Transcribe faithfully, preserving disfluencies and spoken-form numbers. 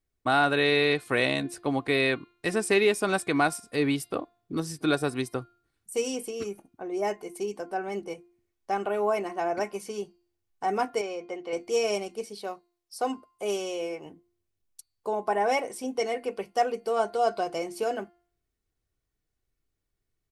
Madre, Friends, como que esas series son las que más he visto. No sé si tú las has visto. Sí, sí, olvídate, sí, totalmente. Están re buenas, la verdad que sí. Además te, te entretiene, qué sé yo. Son eh, como para ver sin tener que prestarle toda, toda tu atención.